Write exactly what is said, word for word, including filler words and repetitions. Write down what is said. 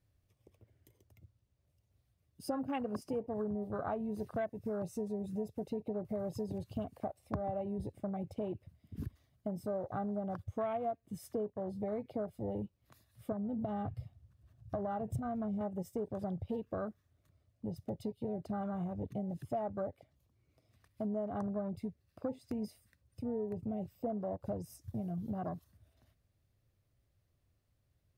some kind of a staple remover. I use a crappy pair of scissors. This particular pair of scissors can't cut thread. I use it for my tape. And so I'm going to pry up the staples very carefully from the back. A lot of time I have the staples on paper. This particular time I have it in the fabric. And then I'm going to push these through with my thimble because, you know, metal.